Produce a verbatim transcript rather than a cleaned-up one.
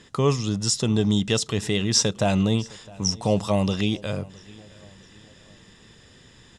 Quand je vous ai dit que c'est une de mes pièces préférées cette année, vous comprendrez... Euh,